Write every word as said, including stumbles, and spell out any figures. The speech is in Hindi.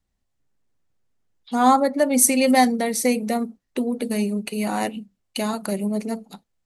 हाँ मतलब इसीलिए मैं अंदर से एकदम टूट गई हूँ कि यार क्या करूं मतलब।